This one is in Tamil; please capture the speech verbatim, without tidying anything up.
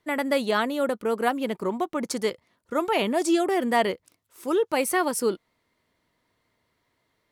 நடந்த யானியோட புரோகிராம் எனக்கு ரொம்ப பிடிச்சது. ரொம்ப எனர்ஜியோட இருந்தாரு. ஃபுல் பைசா வசூல்.